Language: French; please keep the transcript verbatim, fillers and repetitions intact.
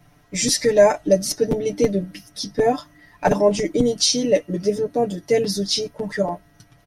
Jusque-là, la disponibilité de BitKeeper avait rendu inutile le développement de tels outils concurrents.